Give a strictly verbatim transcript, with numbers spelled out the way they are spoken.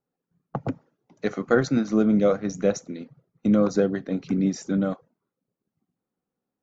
If a person is living out his destiny, he knows everything he needs to know.